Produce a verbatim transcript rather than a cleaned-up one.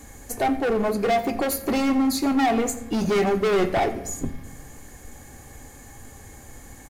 Están por unos gráficos tridimensionales y llenos de detalles.